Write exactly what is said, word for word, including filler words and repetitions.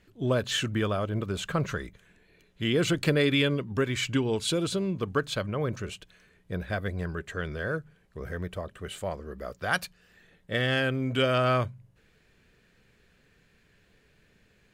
Letts should be allowed into this country. He is a Canadian-British dual citizen. The Brits have no interest in having him return there. You'll hear me talk to his father about that. And uh,